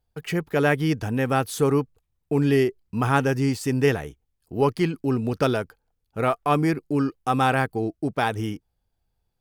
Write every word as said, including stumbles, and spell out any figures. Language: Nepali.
हस्तक्षेपका लागि धन्यवादस्वरूप उनले महादजी सिन्देलाई वकिल उल मुतलक र अमिर उल अमाराको उपाधि